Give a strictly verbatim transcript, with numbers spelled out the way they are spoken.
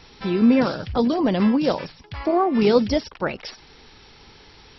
view mirror, aluminum wheels, four-wheel disc brakes,